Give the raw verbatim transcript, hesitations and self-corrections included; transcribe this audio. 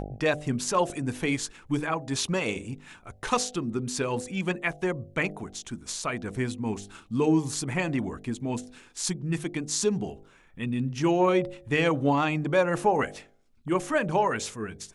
Death himself in the face without dismay, accustomed themselves even at their banquets to the sight of his most loathsome handiwork, his most significant symbol, and enjoyed their wine the better for it. Your friend Horace, for instance,